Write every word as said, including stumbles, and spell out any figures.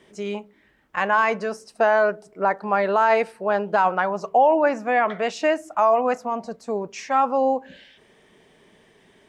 And I just felt like my life went down. I was always very ambitious. I always wanted to travel.